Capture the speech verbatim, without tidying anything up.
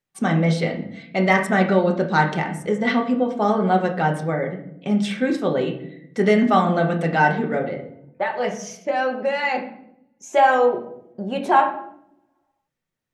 my mission. And that's my goal with the podcast, is to help people fall in love with God's word, and truthfully, to then fall in love with the God who wrote it. That was so good. So you talk